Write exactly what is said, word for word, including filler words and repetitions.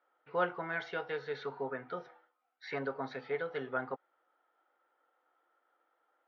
Dedicó al comercio desde su juventud, siendo consejero del Banco